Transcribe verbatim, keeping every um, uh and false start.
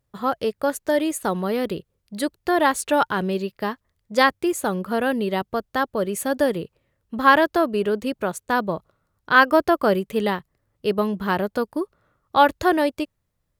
ହ ଏକସ୍ତରି ସମୟରେ ଯୁକ୍ତରାଷ୍ଟ୍ର ଆମେରିକା ଜାତିସଂଘର ନିରାପତ୍ତା ପରିଷଦରେ ଭାରତ ବିରୋଧୀ ପ୍ରସ୍ତାବ ଆଗତ କରିଥିଲା ଏବଂ ଭାରତକୁ ଅର୍ଥନୈତିକ